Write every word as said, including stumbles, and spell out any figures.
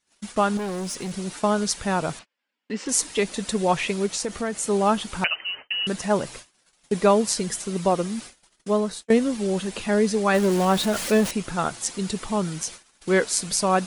by mills into the finest powder. This is subjected to washing, which separates the lighter part metallic. The gold sinks to the bottom, while a stream of water carries away the lighter, earthy parts into ponds, where it subsides